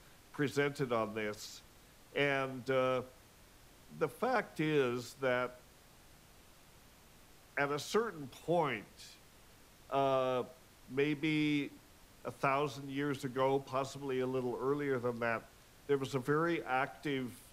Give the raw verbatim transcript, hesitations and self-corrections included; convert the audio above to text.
presented on this. And uh, the fact is that at a certain point, uh, maybe a thousand years ago, possibly a little earlier than that, there was a very active